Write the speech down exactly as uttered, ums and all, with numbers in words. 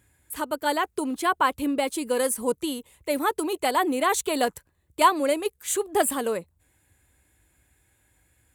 व्यवस्थापकाला तुमच्या पाठिंब्याची गरज होती तेव्हा तुम्ही त्याला निराश केलंत, त्यामुळे मी क्षुब्ध झालोय.